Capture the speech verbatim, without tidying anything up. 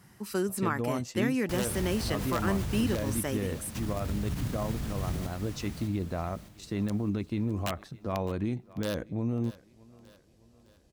Foods Market. They're your destination for unbeatable savings. Civarındaki dağlık alanlarda çekirge dağı, işte yine buradaki Nur Haks dağları ve bunun